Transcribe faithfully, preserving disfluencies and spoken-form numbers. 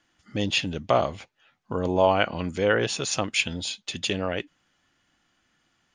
mentioned above rely on various assumptions to generate.